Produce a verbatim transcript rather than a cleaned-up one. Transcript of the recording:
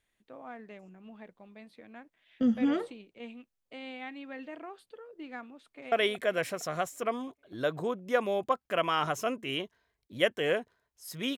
al de una mujer convencional, pero sí, en, eh, a nivel de rostro, digamos que एकदशसहस्रं लघूद्यमोपक्रमाः सन्ति यत् स्वी